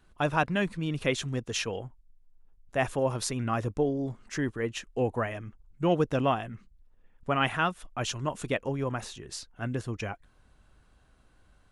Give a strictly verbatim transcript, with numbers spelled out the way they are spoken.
I've had no communication with the shore, therefore have seen neither Ball, Troubridge, or Graham, nor with the Lion. When I have, I shall not forget all your messages, and little Jack.